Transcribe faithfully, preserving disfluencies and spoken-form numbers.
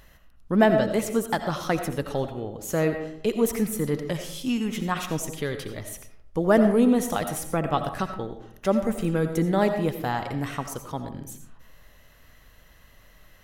Remember, this was at the height of the Cold War, so it was considered a huge national security risk. But when rumours started to spread about the couple, John Profumo denied the affair in the House of Commons.